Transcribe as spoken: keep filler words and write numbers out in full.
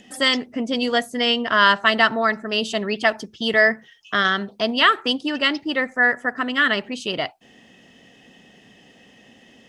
Listen, continue listening, uh, find out more information, reach out to Peter. Um, and yeah, thank you again, Peter, for, for coming on. I appreciate it.